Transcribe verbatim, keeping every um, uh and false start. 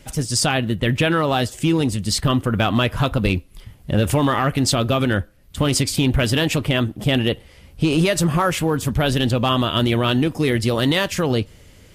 has decided that their generalized feelings of discomfort about Mike Huckabee, the former Arkansas governor, twenty sixteen presidential cam- candidate, he, he had some harsh words for President Obama on the Iran nuclear deal. And naturally,